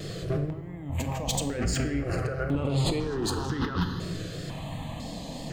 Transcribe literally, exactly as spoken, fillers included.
Across the red screen, we've done another series of big up